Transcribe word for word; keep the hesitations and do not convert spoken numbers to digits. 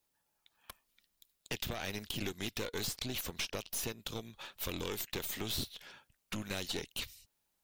Etwa einen Kilometer östlich vom Stadtzentrum verläuft der Fluss Dunajec.